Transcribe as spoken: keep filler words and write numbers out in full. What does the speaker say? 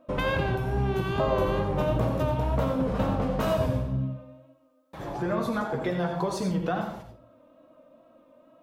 Tenemos una pequeña cocinita